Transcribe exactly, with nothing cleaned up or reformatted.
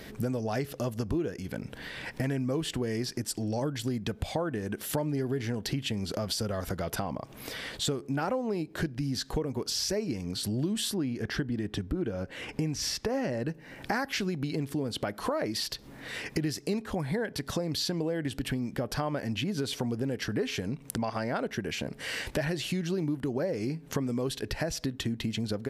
than the life of the Buddha even. And in most ways, it's largely departed from the original teachings of Siddhartha Gautama. So not only could these quote-unquote sayings loosely attributed to Buddha instead actually be influenced by Christ, it is incoherent to claim similarities between Gautama and Jesus from within a tradition, the Mahayana tradition, that has hugely moved away from the most attested to teachings of